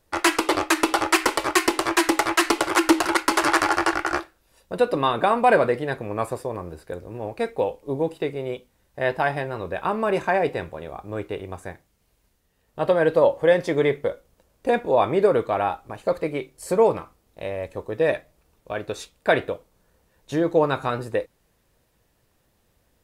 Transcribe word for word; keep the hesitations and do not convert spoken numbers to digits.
ちょっとまあ頑張ればできなくもなさそうなんですけれども、結構動き的に大変なので、あんまり速いテンポには向いていません。まとめると、フレンチグリップ。テンポはミドルから比較的スローな曲で、割としっかりと重厚な感じで